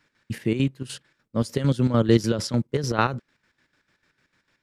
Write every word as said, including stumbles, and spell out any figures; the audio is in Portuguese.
feitos. Nós temos uma legislação pesada